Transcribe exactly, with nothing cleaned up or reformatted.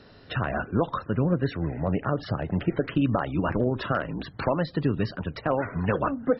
Tyre, lock the door of this room on the outside and keep the key by you at all times. Promise to do this and to tell no one. Oh, but